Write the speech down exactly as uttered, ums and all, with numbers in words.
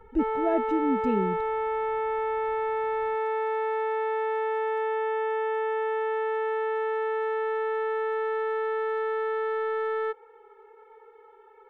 Begrudge indeed.